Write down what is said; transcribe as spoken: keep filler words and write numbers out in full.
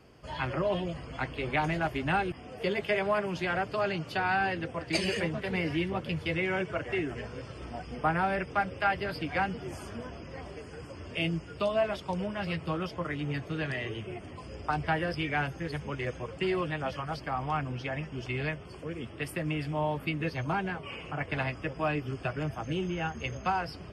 al rojo, a que gane la final. ¿Qué le queremos anunciar a toda la hinchada del Deportivo Independiente Medellín o a quien quiere ir al partido? Van a haber pantallas gigantes en todas las comunas y en todos los corregimientos de Medellín. Pantallas gigantes en polideportivos, en las zonas que vamos a anunciar inclusive este mismo fin de semana, para que la gente pueda disfrutarlo en familia, en paz.